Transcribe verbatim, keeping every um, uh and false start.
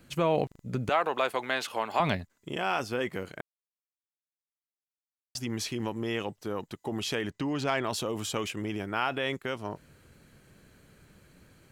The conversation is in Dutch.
is wel, daardoor blijven ook mensen gewoon hangen. Ja, zeker. Die misschien wat meer op de, op de commerciële tour zijn als ze over social media nadenken. Van...